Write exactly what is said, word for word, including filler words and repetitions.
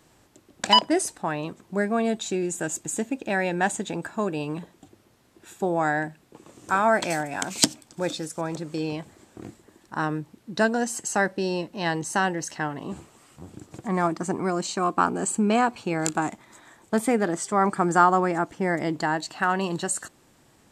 At this point, we're going to choose the specific area message encoding for our area, which is going to be um, Douglas, Sarpy, and Saunders County. I know it doesn't really show up on this map here, but let's say that a storm comes all the way up here in Dodge County and just